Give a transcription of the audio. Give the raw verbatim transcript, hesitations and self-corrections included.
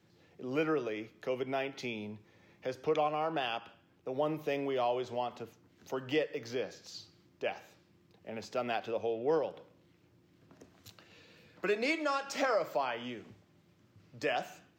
Literally, COVID nineteen has put on our map the one thing we always want to forget exists, death. And it's done that to the whole world. But it need not terrify you, death.